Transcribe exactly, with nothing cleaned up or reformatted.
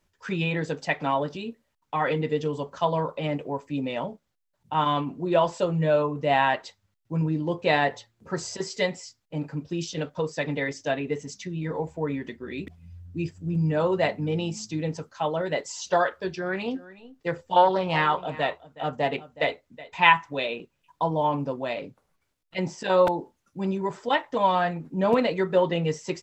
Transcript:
creators of technology are individuals of color and or female. Um, we also know that when we look at persistence and completion of post-secondary study, this is two-year or four-year degree, we we know that many students of color that start the journey, they're falling out of that of that that, that pathway along the way. And so when you reflect on knowing that your building is six